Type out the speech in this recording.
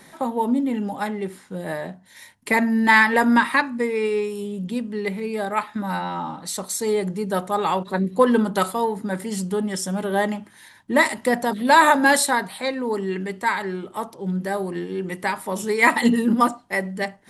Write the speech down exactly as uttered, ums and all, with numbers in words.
هو مين المؤلف؟ آه، كان لما حب يجيب اللي هي رحمة شخصية جديدة طالعة، وكان كل متخوف ما فيش دنيا سمير غانم. لا، كتب لها مشهد حلو، بتاع الأطقم ده والبتاع فظيع المشهد ده.